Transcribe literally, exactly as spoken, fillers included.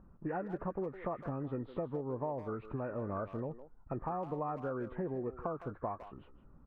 We added a couple of shotguns and several revolvers to my own arsenal, and piled the library table with cartridge boxes.